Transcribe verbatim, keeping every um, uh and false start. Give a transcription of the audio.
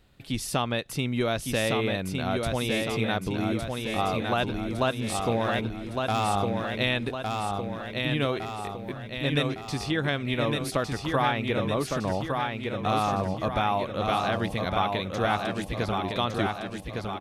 Nike Summit, Team U S A, Summit, and Team uh, U S A, twenty eighteen, I believe, uh, twenty eighteen, uh, led, I believe, led in scoring, led in scoring, and, um, and you know, um, and, and then to hear him, you know, start to cry and get emotional, cry and get emotional about about everything, about getting drafted, just because of what he's gone through, because of